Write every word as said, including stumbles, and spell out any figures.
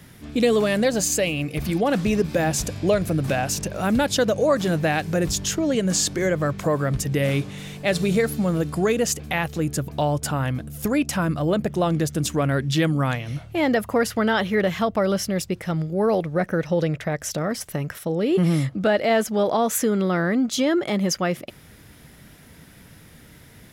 You know, Luann, there's a saying, if you want to be the best, learn from the best. I'm not sure the origin of that, but it's truly in the spirit of our program today, as we hear from one of the greatest athletes of all time, three-time Olympic long-distance runner Jim Ryun. And, of course, we're not here to help our listeners become world record-holding track stars, thankfully. Mm-hmm. But as we'll all soon learn, Jim and his wife